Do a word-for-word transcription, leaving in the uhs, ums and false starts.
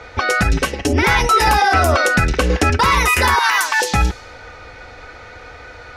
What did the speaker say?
Mango! Butterscotch!